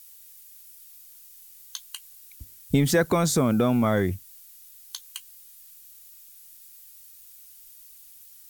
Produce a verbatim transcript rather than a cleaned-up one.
Him second son don marry.